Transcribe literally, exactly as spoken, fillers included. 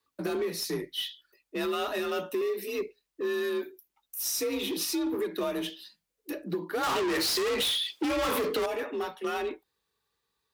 da Mercedes. Ela, ela teve eh, seis, cinco vitórias do carro Mercedes e uma vitória McLaren